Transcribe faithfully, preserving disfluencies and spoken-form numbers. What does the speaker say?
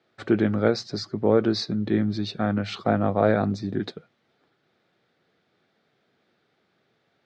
den Rest des Gebäudes, in dem sich eine Schreinerei ansiedelte.